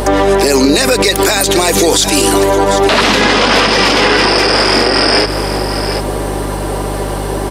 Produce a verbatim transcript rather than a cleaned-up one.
They'll never get past my force field.